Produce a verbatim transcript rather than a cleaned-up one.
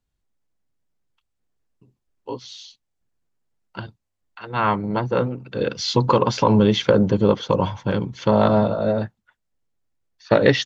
بص، أنا أنا عامة السكر أصلا ماليش في قد كده بصراحة، فاهم؟ ف فقشطة.